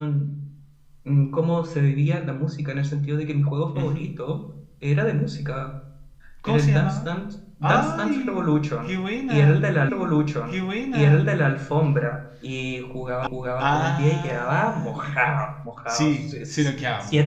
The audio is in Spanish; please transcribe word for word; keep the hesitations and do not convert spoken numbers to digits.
mm, cómo se vivía la música, en el sentido de que mi juego Ujú. favorito era de música. ¿Cómo Era se el Dance llamaba? Dance, Dance Dance ¡Ay! ¡Qué Revolution. Y era el buena! de la ¡Qué Revolution. Y era el de buena! la alfombra. Y jugaba, jugaba con el pie y quedaba Ah, mojado, mojado. sí, sí, no quedaba.